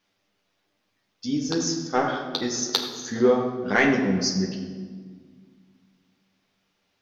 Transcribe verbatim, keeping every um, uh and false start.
Dieses Fach ist für Reinigungsmittel.